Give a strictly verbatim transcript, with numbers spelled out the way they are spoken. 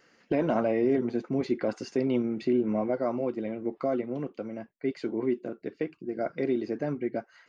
Lennale jäi eelmisest muusikaastast enim silma väga moodi läinud vokaali moonutamine kõiksugu huvitavate efektidega, erilise tämbriga